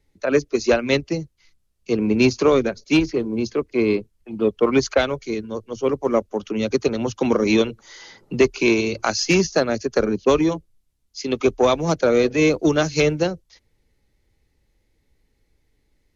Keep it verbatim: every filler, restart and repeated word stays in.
tal especialmente el ministro de las T I C, el ministro que, el doctor Lescano, que no, no solo por la oportunidad que tenemos como región de que asistan a este territorio, sino que podamos a través de una agenda